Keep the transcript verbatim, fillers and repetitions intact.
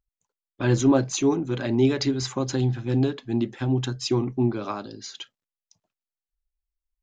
Bei der Summation wird ein negatives Vorzeichen verwendet, wenn die Permutation ungerade ist.